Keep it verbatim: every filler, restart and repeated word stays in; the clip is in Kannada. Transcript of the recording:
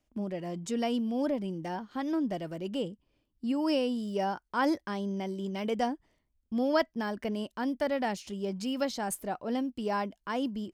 ಇಪ್ಪತ್ತ್ಮೂರರ ಜುಲೈ ಮೂರರಿಂದ ಹನ್ನೊಂದರವರೆಗೆ ಯುಎಇಯ ಅಲ್ ಐನ್ ನಲ್ಲಿ ನಡೆದ ಮೂವತ್ತ್ನಾಲ್ಕನೇ ಅಂತಾರಾಷ್ಟ್ರೀಯ ಜೀವಶಾಸ್ತ್ರ ಒಲಿಂಪಿಯಾಡ್ ಐಬಿ